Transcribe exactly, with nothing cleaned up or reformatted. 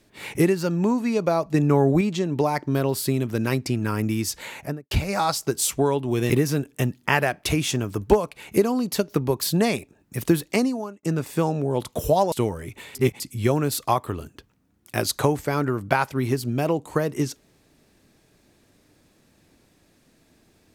It is a movie about the Norwegian black metal scene of the nineteen nineties and the chaos that swirled within. It isn't an adaptation of the book, it only took the book's name. If there's anyone in the film world qualified story, it's Jonas Åkerlund. As co-founder of Bathory, his metal cred is